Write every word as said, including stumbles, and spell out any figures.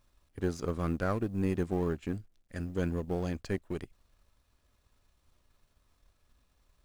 It is of undoubted native origin and venerable antiquity.